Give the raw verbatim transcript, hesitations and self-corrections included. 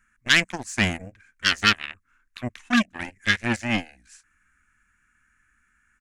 Michael seemed, as ever, completely at his ease.